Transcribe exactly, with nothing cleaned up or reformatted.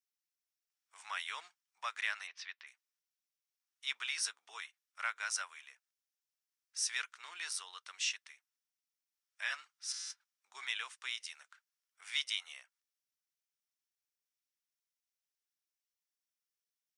В моем багряные цветы. И близок бой, рога завыли. Сверкнули золотом щиты. Н. С. Гумилев поединок. Введение.